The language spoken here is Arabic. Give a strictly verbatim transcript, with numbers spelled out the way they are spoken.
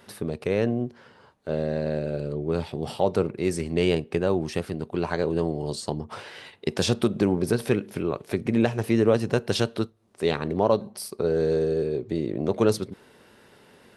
في مكان آه، وح- وحاضر ايه ذهنيا كده، وشايف ان كل حاجه قدامه منظمه. التشتت ده وبالذات في ال- في ال- في الجيل اللي احنا فيه دلوقتي ده، التشتت يعني مرض. آه، بي- ان كل الناس